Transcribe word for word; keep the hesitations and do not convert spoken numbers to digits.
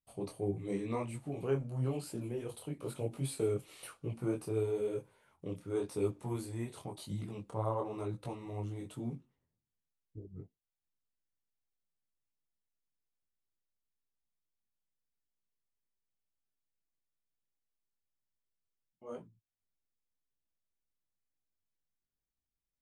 Trop trop. Mais non, du coup, en vrai, bouillon, c'est le meilleur truc parce qu'en plus, euh, on peut être, euh, on peut être posé, tranquille, on parle, on a le temps de manger et tout. Mhm. Ouais.